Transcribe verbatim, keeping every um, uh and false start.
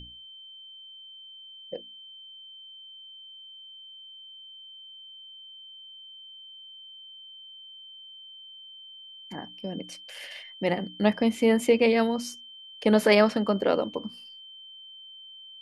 Ah, qué bonito. Mira, no es coincidencia que hayamos, que nos hayamos encontrado tampoco.